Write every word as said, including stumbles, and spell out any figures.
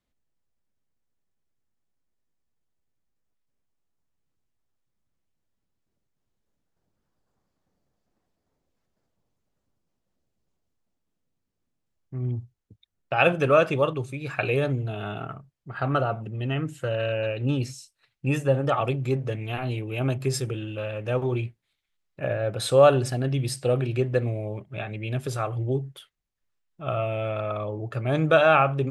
مم. انت عارف دلوقتي برضو في حاليا آه، محمد عبد المنعم في آه، نيس. نيس ده نادي عريق جدا يعني، وياما كسب الدوري. آه، بس هو السنة دي بيستراجل جدا، ويعني بينافس على الهبوط. آه، وكمان بقى عبد